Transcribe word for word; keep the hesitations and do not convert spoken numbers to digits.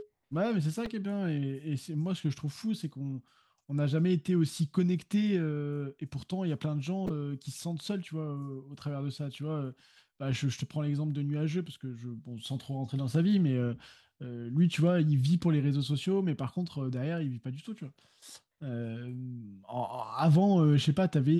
Ouais, mais c'est ça qui est bien. Et, et c'est moi ce que je trouve fou, c'est qu'on on n'a jamais été aussi connectés. Euh, et pourtant, il y a plein de gens euh, qui se sentent seuls, tu vois, euh, au travers de ça. Tu vois, Euh, bah, je, je te prends l'exemple de Nuageux parce que je, bon, sans trop rentrer dans sa vie, mais euh, euh, lui, tu vois, il vit pour les réseaux sociaux, mais par contre, euh, derrière, il vit pas du tout, tu vois. Euh, en- en- avant, euh, je sais pas, t'avais